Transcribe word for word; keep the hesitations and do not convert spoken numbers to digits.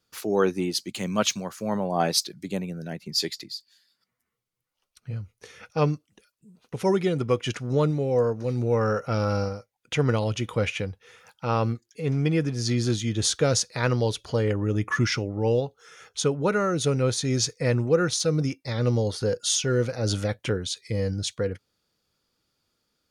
before these became much more formalized beginning in the nineteen sixties. Yeah. Um, before we get into the book, just one more, one more uh, terminology question. Um, in many of the diseases you discuss, animals play a really crucial role. So what are zoonoses, and what are some of the animals that serve as vectors in the spread of?